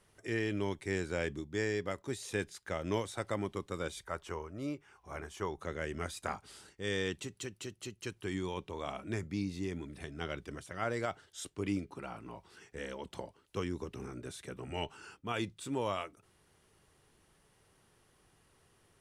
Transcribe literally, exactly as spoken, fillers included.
営農経済部米幕施設課の坂本忠課長にお話を伺いました。えー、チュッチュッチュッチュッチュッという音がね ビージーエム みたいに流れてましたが、あれがスプリンクラーの、えー、音ということなんですけども、まあいつもは